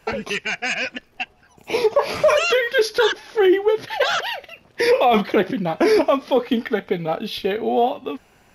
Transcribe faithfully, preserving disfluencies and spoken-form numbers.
Yeah. Dude just took free with it. Oh, I'm clipping that. I'm fucking clipping that shit. What the